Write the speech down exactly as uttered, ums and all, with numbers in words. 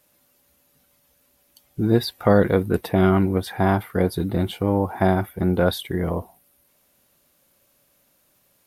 This part of the town was half residential, half industrial.